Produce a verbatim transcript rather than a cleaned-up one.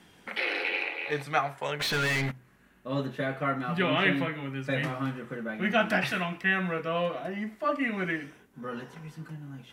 It's malfunctioning. Oh, the trap card malfunctioning. Yo, I ain't fucking with this game. five hundred, put it back we in got that shit on camera, dog. I ain't fucking with it. Bro, let's do some kind of like